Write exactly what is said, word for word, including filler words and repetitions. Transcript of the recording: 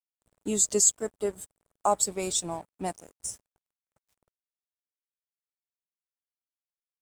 Use descriptive observational methods.